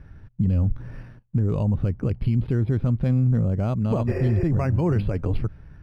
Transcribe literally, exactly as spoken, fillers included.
you know, they're almost like, like Teamsters or something. They're like, I'm not well, on the Teamsters. They ride motorcycles for